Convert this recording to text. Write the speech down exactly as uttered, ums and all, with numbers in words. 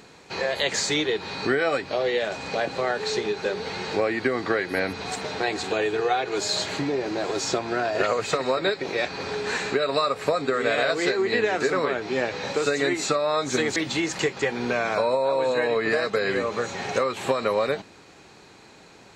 Uh, exceeded. Really? Oh, yeah. By far exceeded them. Well, you're doing great, man. Thanks, buddy. The ride was, man, that was some ride. That was some, wasn't it? Yeah. We had a lot of fun during yeah, that ascent. We, we did have some fun, we? yeah. Those Singing three, songs. Singing and three G's kicked in. And, uh, oh, I was ready for yeah, that baby. To be over. That was fun, though, wasn't it?